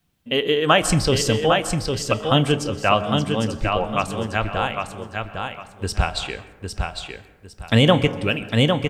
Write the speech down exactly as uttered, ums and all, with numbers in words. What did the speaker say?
It, it might seem so simple. It might seem so simple. Hundreds of thousands, millions of people across the world have died. This past year. This past year. This past year. And they don't get to do anything. And they don't get.